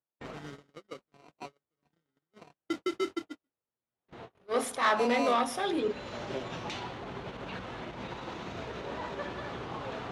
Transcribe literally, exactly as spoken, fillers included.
Gostar do negócio ali.